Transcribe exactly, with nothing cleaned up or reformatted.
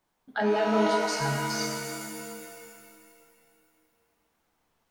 al llarg de les façanes.